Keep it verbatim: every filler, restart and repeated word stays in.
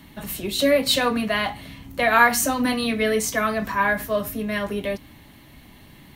the future. It showed me that there are so many really strong and powerful female leaders.